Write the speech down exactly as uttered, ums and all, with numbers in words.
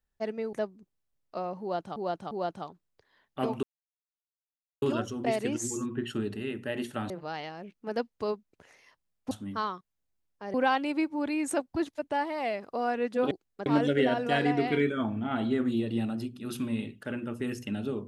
पैर में मतलब अ, हुआ था हुआ था हुआ था। तो अब क्यों दो हज़ार चौबीस के पेरिस? तो ओलंपिक्स हुए थे पेरिस फ्रांस अरे वाह यार, मतलब प- में। हाँ। अरे पुरानी भी पूरी सब कुछ पता है, और जो मतलब हाल मतलब यार फिलहाल तैयारी वाला तो कर है। ही रहा हूँ ना, ये भी हरियाणा जी की उसमें करंट अफेयर्स थे ना जो